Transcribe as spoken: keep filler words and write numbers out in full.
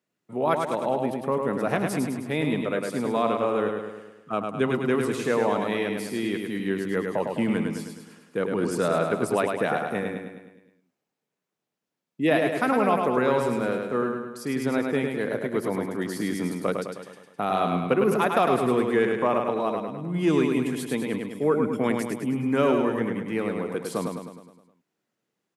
I've watched all, all these programs. I haven't seen Companion, but I've seen a lot of other. Uh, there was there was a show on A M C a few years ago called Humans that was uh, that was like that, and yeah, it kind of went off the rails in the third season. I think I think it was only three seasons, but um, but it was. I thought it was really good. It brought up a lot of really interesting, important points that you know we're going to be dealing with at some